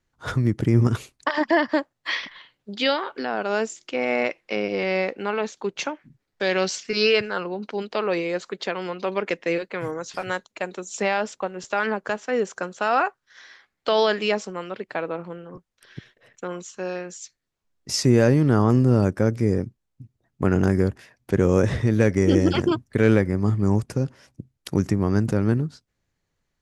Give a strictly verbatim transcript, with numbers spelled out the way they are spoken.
a mi prima. Yo, la verdad es que eh, no lo escucho, pero sí en algún punto lo llegué a escuchar un montón porque te digo que mi mamá es fanática. Entonces, seas cuando estaba en la casa y descansaba, todo el día sonando Ricardo Arjona. Entonces, Sí, hay una banda acá que, bueno, nada que ver, pero es la que creo la que más me gusta, últimamente al menos.